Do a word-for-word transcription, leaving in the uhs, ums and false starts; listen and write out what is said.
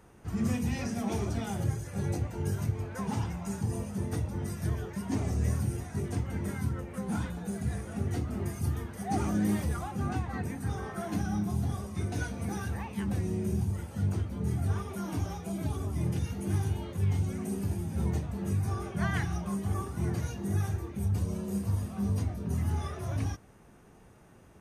You've been dancing the whole time.